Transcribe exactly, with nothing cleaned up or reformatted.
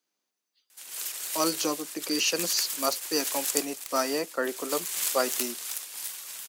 All job applications must be accompanied by a curriculum vitae.